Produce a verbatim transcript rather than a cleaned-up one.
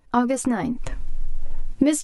August ninth. Miss